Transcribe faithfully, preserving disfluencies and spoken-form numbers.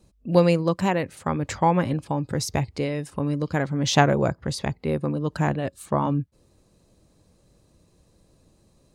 when we look at it from a trauma-informed perspective, when we look at it from a shadow work perspective, when we look at it from